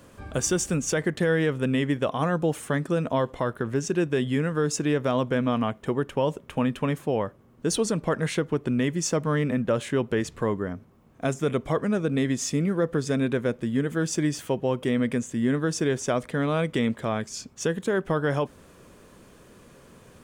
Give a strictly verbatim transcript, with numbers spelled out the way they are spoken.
Assistant Secretary of the Navy, the Honorable Franklin R. Parker, visited the University of Alabama on October twelfth, twenty twenty-four. This was in partnership with the Navy Submarine Industrial Base Program. As the Department of the Navy's senior representative at the university's football game against the University of South Carolina Gamecocks, Secretary Parker helped